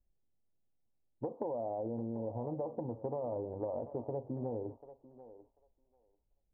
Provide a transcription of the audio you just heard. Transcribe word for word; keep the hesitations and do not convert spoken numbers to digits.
بص هو يعني هولندا اصلا مشهوره، يعني لو اكل كده فيه